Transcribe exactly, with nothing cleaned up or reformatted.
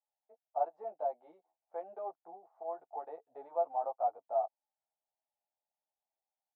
Urgent ಆಗಿ ಫೆಂಡೋ two fold ಕೊಡೆ deliver ಮಾಡೋಕ್ಕಾಗುತ್ತಾ?